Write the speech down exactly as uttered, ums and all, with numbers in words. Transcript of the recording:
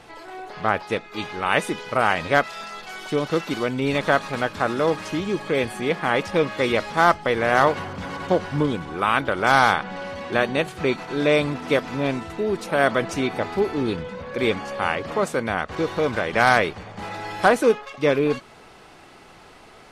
บาดเจ็บอีกหลายสิบรายนะครับช่วงธุรกิจวันนี้นะครับธนาคารโลกชี้ยูเครนเสียหายเชิงกายภาพไปแล้ว หกหมื่น ล้านดอลลาร์และ Netflix เล็งเก็บเงินผู้แชร์บัญชีกับผู้อื่นเตรียมฉายโฆษณาเพื่อเพิ่มรายได้ท้ายสุดอย่าลืม